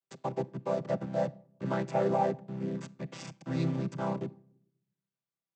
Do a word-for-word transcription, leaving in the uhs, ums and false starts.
couple people I've ever met in my entire life. He's extremely talented.